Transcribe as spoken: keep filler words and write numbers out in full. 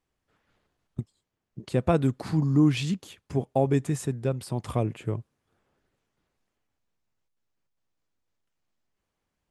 Donc il n'y a pas de coup logique pour embêter cette dame centrale, tu vois.